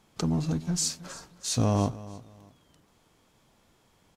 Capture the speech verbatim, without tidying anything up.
Estamos, I guess. So